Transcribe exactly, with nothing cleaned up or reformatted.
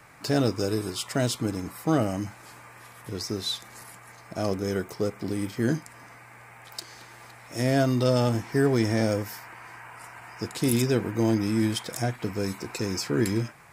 antenna that it is transmitting from is this alligator clip lead here. And uh, here we have the key that we're going to use to activate the K three.